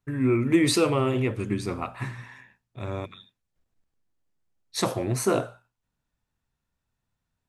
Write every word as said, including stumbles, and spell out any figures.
绿绿色吗？应该不是绿色吧？呃，是红色。